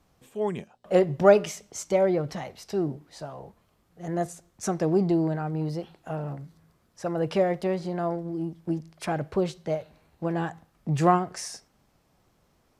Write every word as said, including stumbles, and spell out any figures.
California. It breaks stereotypes too, so, and that's something we do in our music. Um, some of the characters, you know, we, we try to push that we're not drunks,